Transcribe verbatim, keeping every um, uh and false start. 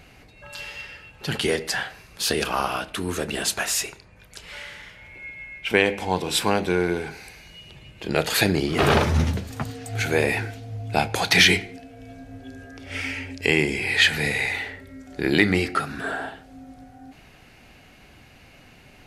T'inquiète, ça ira, tout va bien se passer. Je vais prendre soin de... de notre famille. Je vais la protéger. Et je vais l'aimer comme...